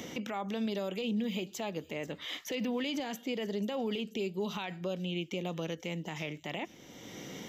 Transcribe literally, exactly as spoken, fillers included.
ಈ ಪ್ರಾಬ್ಲಮ್ ಇರೋರಿಗೆ ಇನ್ನೂ ಹೆಚ್ಚಾಗುತ್ತೆ ಅದು. ಸೊ ಇದು ಹುಳಿ ಜಾಸ್ತಿ ಇರೋದ್ರಿಂದ ಹುಳಿ ತೇಗು, ಹಾರ್ಟ್ ಬರ್ನ್ ಈ ರೀತಿ ಎಲ್ಲ ಬರುತ್ತೆ ಅಂತ ಹೇಳ್ತಾರೆ.